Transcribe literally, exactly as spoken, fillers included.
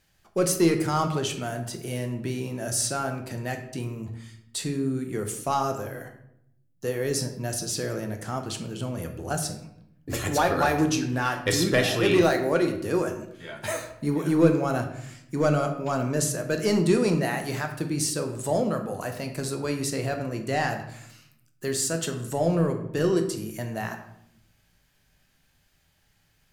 What's the accomplishment in being a son connecting to your father? There isn't necessarily an accomplishment. There's only a blessing. Like, why, why would you not do Especially, that? It'd be like, what are you doing? Yeah. you you wouldn't want to you wouldn't want to miss that. But in doing that, you have to be so vulnerable, I think, because the way you say Heavenly Dad, there's such a vulnerability in that.